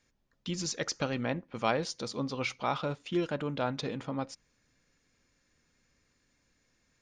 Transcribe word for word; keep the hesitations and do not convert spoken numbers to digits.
Dieses Experiment beweist, dass unsere Sprache viel redundante Informationen